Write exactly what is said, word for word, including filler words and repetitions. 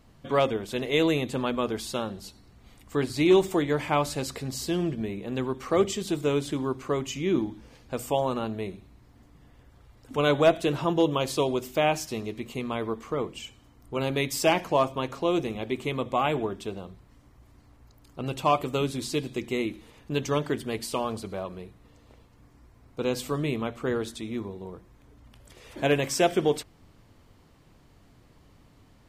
brothers, and alien to my mother's sons. For zeal for your house has consumed me, and the reproaches of those who reproach you have fallen on me. When I wept and humbled my soul with fasting, it became my reproach. When I made sackcloth my clothing, I became a byword to them. I'm the talk of those who sit at the gate, and the drunkards make songs about me. But as for me, my prayer is to you, O Lord. At an acceptable time,